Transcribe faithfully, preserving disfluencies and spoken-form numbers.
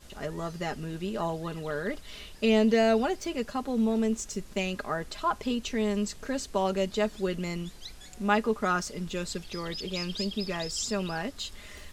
I love that movie, all one word. And I uh, want to take a couple moments to thank our top patrons, Chris Balga, Jeff Woodman, Michael Cross, and Joseph George. Again, thank you guys so much.